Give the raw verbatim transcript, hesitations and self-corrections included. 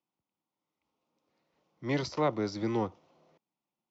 Мир — слабое звено.